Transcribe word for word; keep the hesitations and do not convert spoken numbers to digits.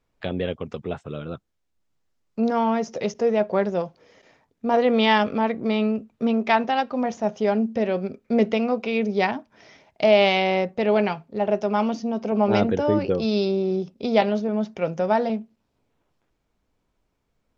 cambiar a corto plazo, la verdad. No, est- estoy de acuerdo. Madre mía, Marc, me, en- me encanta la conversación, pero m- me tengo que ir ya. Eh, pero bueno, la retomamos en otro Ah, momento perfecto. y, y ya nos vemos pronto, ¿vale?